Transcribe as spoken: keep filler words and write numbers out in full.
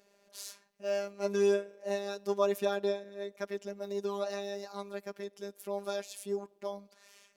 Men nu, då var det fjärde kapitlet, men idag är i andra kapitlet från vers fjorton